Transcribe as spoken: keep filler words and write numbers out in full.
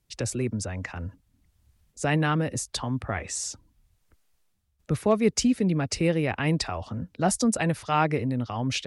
das Leben sein kann. Sein Name ist Tom Price. Bevor wir tief in die Materie eintauchen, lasst uns eine Frage in den Raum stellen.